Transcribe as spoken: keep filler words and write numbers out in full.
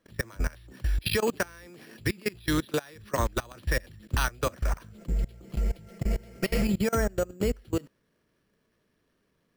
semanas. Showtime, D J Chus live from La Barcet, Andorra. Maybe you're in the mix with